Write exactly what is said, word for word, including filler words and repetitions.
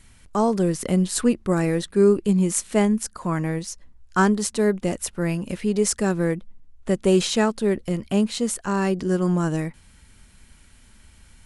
Alders and sweetbriars grew in his fence corners, undisturbed that spring if he discovered that they sheltered an anxious-eyed little mother.